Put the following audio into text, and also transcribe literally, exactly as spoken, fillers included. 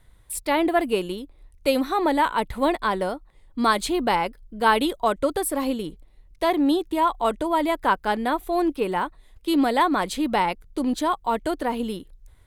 स्टँडवर गेली, तेव्हा मला आठवण आलं, माझी बॅग गाडी ऑटोतच राहिली, तर मी त्या ऑटोवाल्या काकांना फोन केला की मला माझी बॅग तुमच्या ऑटोत राहिली.